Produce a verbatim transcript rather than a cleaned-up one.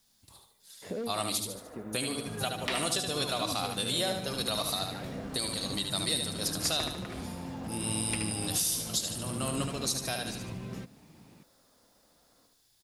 Ahora mismo. Tengo que por la noche tengo que trabajar, de día tengo que trabajar, tengo que dormir también, tengo que descansar. Mm, no sé, no, no, no puedo sacar el